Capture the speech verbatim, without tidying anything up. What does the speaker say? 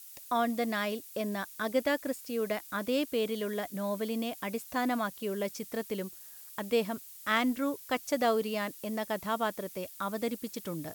On the Nile എന്ന Agatha ക്രിസ്റ്റിയുടെ അതേ പേരിലുള്ള നോവലിനെ അടിസ്ഥാനമാക്കിയുള്ള ചിത്രത്തിലും അദ്ദേഹം ആൻഡ്രൂ കച്ചദൗരിയാൻ എന്ന കഥാപാത്രത്തെ അവതരിപ്പിച്ചിട്ടുണ്ട്.